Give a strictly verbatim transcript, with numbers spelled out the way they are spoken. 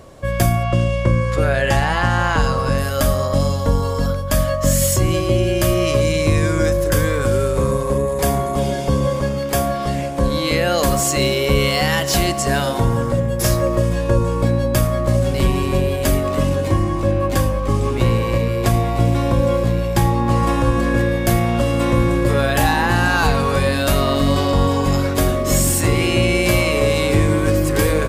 But I will see you through. You'll see that you don't need me. But I will see you through.